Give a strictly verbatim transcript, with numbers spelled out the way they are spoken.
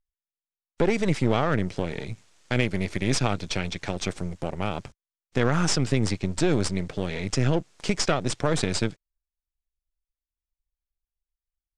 But even if you are an employee, and even if it is hard to change a culture from the bottom up, there are some things you can do as an employee to help kickstart this process of